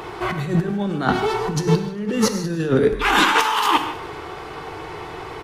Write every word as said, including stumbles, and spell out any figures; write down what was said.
মেয়েদের মন না যে দু মিনিটেই চেঞ্জ হয়ে যাবে।